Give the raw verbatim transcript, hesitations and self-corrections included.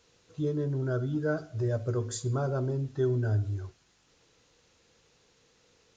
Tienen una vida de aproximadamente un año.